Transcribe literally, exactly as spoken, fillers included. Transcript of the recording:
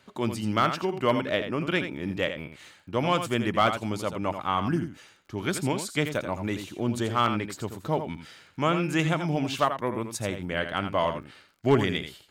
und sie manchmal damit Essen und Trinken entdecken. Damals, wenn die Baltrum ist aber noch arm lü. Tourismus gibt das noch nicht und sie haben nichts zu verkaufen. Man, sie haben um Schwappbrot und Zeigenberg anbauen. Wohl hier nicht.